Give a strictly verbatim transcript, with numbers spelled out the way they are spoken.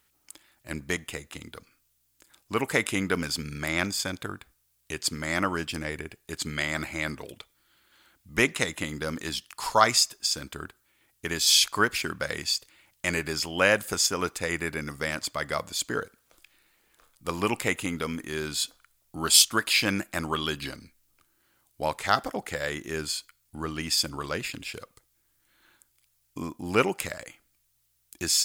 and Big K Kingdom. Little K Kingdom is man-centered, it's man-originated, it's man-handled. Big K Kingdom is Christ-centered, it is Scripture-based, and it is led, facilitated, and advanced by God the Spirit. The Little K Kingdom is restriction and religion, while capital K is release and relationship. Little K is